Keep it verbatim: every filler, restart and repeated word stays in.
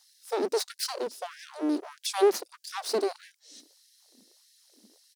for en diskussion for mellem trends og kropsidéer.